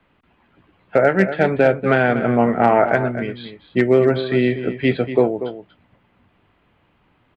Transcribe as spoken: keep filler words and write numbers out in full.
For every ten dead men among our enemies, you will receive a piece of gold.